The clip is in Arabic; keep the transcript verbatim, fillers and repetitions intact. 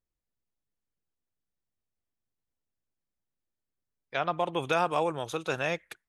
يعني انا برضو في دهب اول ما وصلت هناك،